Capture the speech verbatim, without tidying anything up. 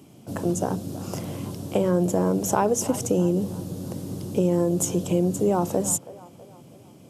comes up. And um, so I was fifteen, and he came to the office.